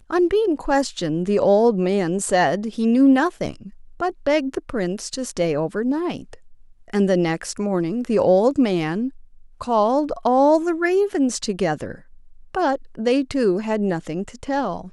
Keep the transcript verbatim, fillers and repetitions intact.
On being questioned, the old man said he knew nothing, but begged the prince to stay overnight. And the next morning the old man called all the ravens together, but they too had nothing to tell.